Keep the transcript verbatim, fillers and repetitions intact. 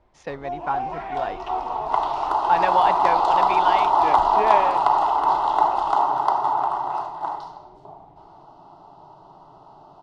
So many fans would be like, I know what I don't want to be like. Yeah. Yeah.